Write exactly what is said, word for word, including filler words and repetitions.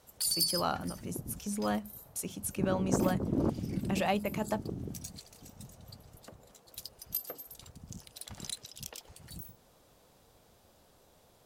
cítila no, fyzicky zle, psychicky veľmi zle. A že aj taká tá...